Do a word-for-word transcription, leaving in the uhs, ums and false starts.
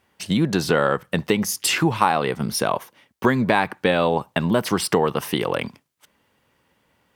you deserve and thinks too highly of himself. Bring back Bill and let's restore the feeling.